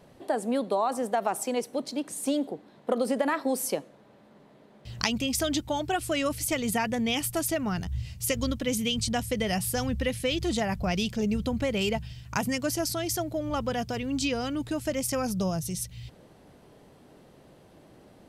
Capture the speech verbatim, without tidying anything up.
quinhentas mil doses da vacina Sputnik cinco, produzida na Rússia. A intenção de compra foi oficializada nesta semana. Segundo o presidente da federação e prefeito de Araquari, Clenilton Pereira, as negociações são com um laboratório indiano que ofereceu as doses.